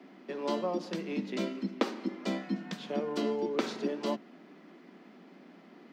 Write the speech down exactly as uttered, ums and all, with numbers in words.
in Love City, terrorist in